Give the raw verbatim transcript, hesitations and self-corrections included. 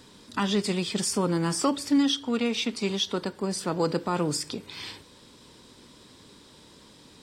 А жители Херсона на собственной шкуре ощутили, что такое свобода по-русски.